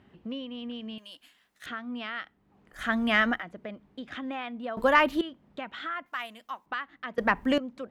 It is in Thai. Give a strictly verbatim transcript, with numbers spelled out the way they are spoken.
นี่นี่นี่นี่นี่ครั้งเนี้ยครั้งเนี้ยมันอาจจะเป็นอีกคะแนนเดียวก็ได้ที่แกพลาดไปนึกออกปะอาจจะแบบลืมจุด